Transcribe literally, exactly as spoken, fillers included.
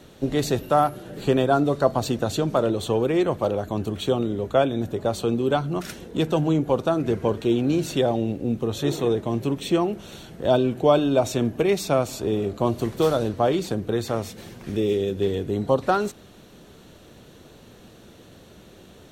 Que se está generando capacitación para los obreros, para la construcción local, en este caso en Durazno, y esto es muy importante porque inicia un, un proceso de construcción al cual las empresas eh, constructoras del país, empresas de, de, de importancia,